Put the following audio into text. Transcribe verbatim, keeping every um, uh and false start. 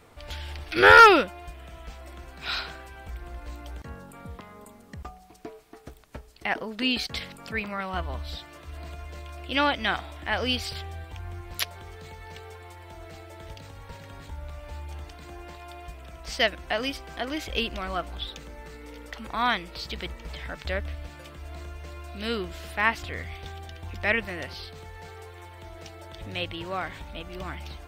No! At least three more levels. You know what? No. At least... Seven. At least, at least eight more levels. Come on, stupid herp derp. Move faster. You're better than this. Maybe you are. Maybe you aren't.